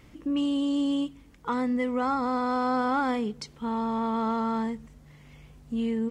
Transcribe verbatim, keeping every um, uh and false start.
me on the right path. You